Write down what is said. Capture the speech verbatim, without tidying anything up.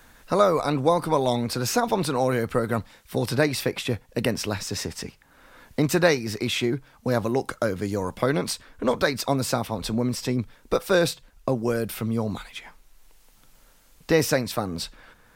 Hello and welcome along to the Southampton audio programme for today's fixture against Leicester City. In today's issue, we have a look over your opponents, an update on the Southampton women's team, but first, a word from your manager. Dear Saints fans,